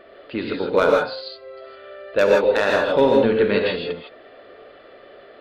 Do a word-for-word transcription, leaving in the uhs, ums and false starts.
fusible glass that will add a whole new dimension